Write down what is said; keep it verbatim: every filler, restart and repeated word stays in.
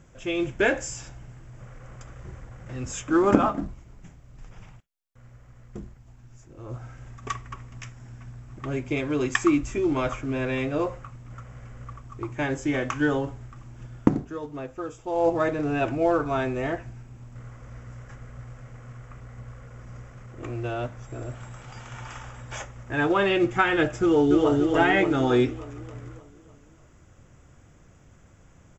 change bits and screw it up. So, well, you can't really see too much from that angle. You kind of see I drilled drilled my first hole right into that mortar line there, and uh, just gonna, and I went in kind of to the diagonally.